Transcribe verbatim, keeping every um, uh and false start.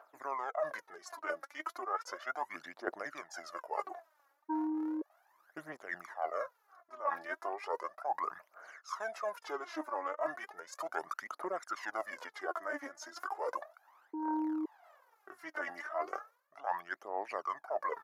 w rolę ambitnej studentki, która chce się dowiedzieć jak najwięcej z wykładu. Witaj, Michale. Dla mnie to żaden problem. Z chęcią wcielę się w rolę ambitnej studentki, która chce się dowiedzieć jak najwięcej z wykładu. Witaj, Michale. Dla mnie to żaden problem.